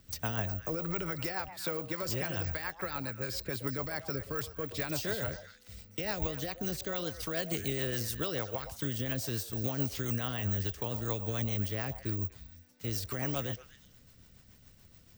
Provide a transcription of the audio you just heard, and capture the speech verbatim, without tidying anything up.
time. A little bit of a gap. So give us yeah. kind of the background of this, because we go back to the first book, Genesis, sure. right? Yeah, well, Jack and the Scarlet Thread is really a walk through Genesis one through nine. There's a twelve-year-old boy named Jack who his grandmother